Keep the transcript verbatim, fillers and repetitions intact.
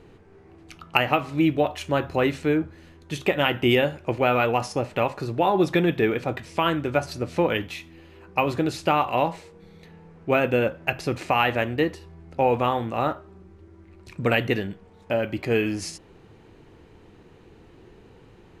I have rewatched my playthrough just to get an idea of where I last left off, because what I was going to do, if I could find the rest of the footage, I was going to start off where the episode five ended, or around that, but I didn't, uh, because